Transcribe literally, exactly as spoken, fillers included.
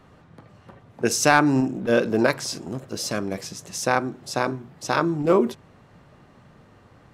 the SAM, the, the Nexus, not the SAM Nexus, the SAM, SAM, SAM node.